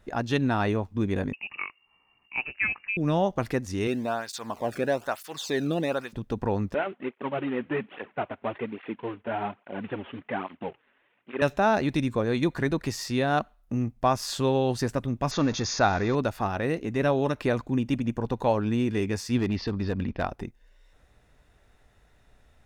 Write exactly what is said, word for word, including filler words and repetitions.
a gennaio duemilaventuno qualche azienda, insomma qualche realtà forse non era del tutto pronta e probabilmente c'è stata qualche difficoltà eh, diciamo sul campo. In realtà io ti dico, io credo che sia un passo, sia stato un passo necessario da fare ed era ora che alcuni tipi di protocolli legacy venissero disabilitati.